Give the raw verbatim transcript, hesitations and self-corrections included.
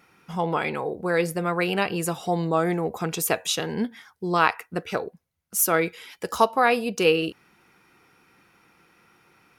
hormonal, whereas the Mirena is a hormonal contraception like the pill. So the copper I U D